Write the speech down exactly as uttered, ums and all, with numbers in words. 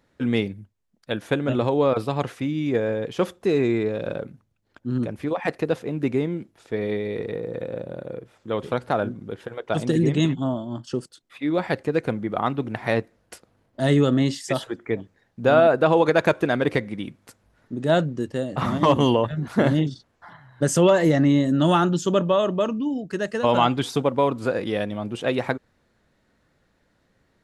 فيلمين. الفيلم اللي هو ظهر فيه، آه، شفت، آه، امم كان في واحد كده في اند جيم، في آه، لو اتفرجت على الفيلم بتاع شفت اند اند جيم، جيم، اه اه شفته. في واحد كده كان بيبقى عنده جناحات ايوه ماشي صح. اسود كده. اه ده ده هو كده كابتن امريكا الجديد. بجد تا- تمام والله. فهمت ماشي. بس هو يعني ان هو عنده سوبر باور برضو وكده كده هو ف ما عندوش سوبر باور، زي- يعني ما عندوش اي حاجه.